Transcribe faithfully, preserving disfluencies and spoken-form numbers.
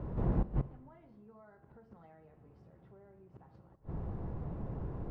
And what is your personal area of research? Where are you specialized?